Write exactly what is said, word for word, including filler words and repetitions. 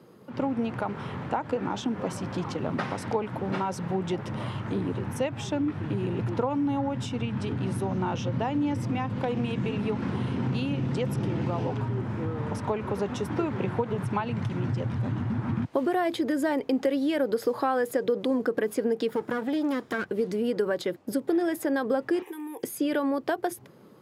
Сотрудникам, так и нашим посетителям, поскольку у нас будет и ресепшн, и электронные очереди, и зона ожидания с мягкой мебелью, и детский уголок, поскольку зачастую приходят с маленькими детками. Обираючи дизайн інтер'єру, дослухалися до думки працівників управління та відвідувачів. Зупинилися на блакитному, сірому та пастельному